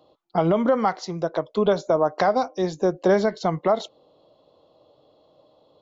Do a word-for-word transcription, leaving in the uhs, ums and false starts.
El nombre màxim de captures de becada és de tres exemplars.